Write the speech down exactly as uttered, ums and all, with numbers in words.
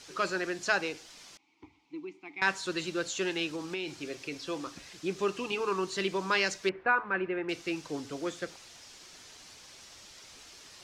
cosa ne pensate di questa cazzo di situazione nei commenti, perché insomma gli infortuni uno non se li può mai aspettare, ma li deve mettere in conto. Questo è